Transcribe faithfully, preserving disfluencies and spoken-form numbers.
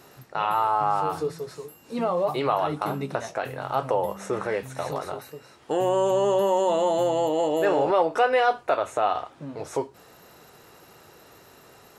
ああそうそうそうそう今は今は体験できない。確かにな。あと数ヶ月間はな。おおでもまあお金あったらさ、うん、もうそ